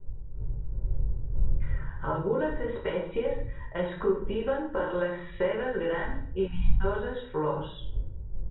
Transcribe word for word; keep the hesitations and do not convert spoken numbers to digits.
Algunes espècies es cultiven per les seves grans i vistoses flors.